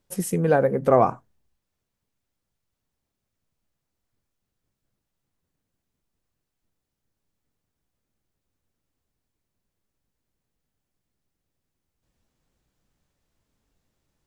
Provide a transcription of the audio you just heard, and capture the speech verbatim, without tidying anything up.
así similar en el trabajo.